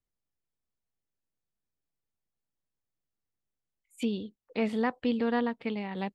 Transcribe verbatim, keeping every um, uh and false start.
Sí, es la píldora la que le da la